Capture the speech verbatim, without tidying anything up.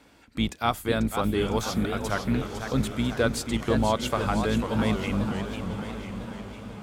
Biet afwehren von den russischen Attacken und bietet diplomatisch verhandeln um ein Ende.